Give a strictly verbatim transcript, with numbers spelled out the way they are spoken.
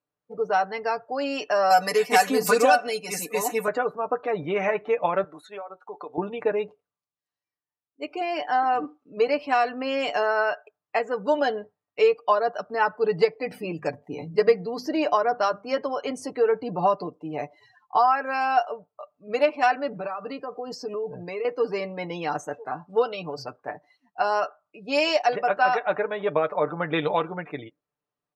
गुजारने का कोई आ, मेरे ख्याल में जरूरत नहीं किसी इस, को। इसकी वजह उस्मा आपा क्या ये है कि औरत दूसरी औरत को कबूल नहीं करेगी? देखें, मेरे ख्याल में एज अ वुमन एक औरत अपने आप को रिजेक्टेड फील करती है। जब एक दूसरी औरत आती है तो वो इनसिक्योरिटी बहुत होती है, और uh, मेरे ख्याल में बराबरी का कोई सलूक मेरे तो ज़हन में नहीं आ सकता, वो नहीं हो सकता है। uh, ये अलबत्ता अगर, अगर मैं ये बात आर्गुमेंट ले लूं, आर्गुमेंट के लिए